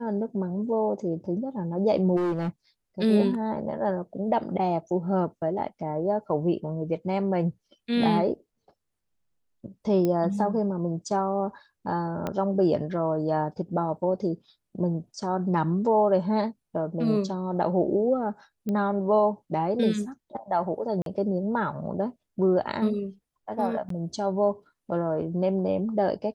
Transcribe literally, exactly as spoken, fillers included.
Ờ, nước mắm vô thì thứ nhất là nó dậy mùi này, cái thứ Ừ. hai nữa là nó cũng đậm đà phù hợp với lại cái ờ, khẩu vị của người Việt Nam mình. Ừ. Đấy, thì ờ, sau khi mà mình cho ờ, rong biển rồi ờ, thịt bò vô thì mình cho nấm vô rồi ha, rồi mình Ừ. cho đậu hũ ờ, non vô. Đấy, mình Ừ. xắt ra đậu hũ thành những cái miếng mỏng đấy, vừa ăn. Ừ. Bắt đầu Ừ. là mình cho vô rồi, rồi nêm nếm đợi các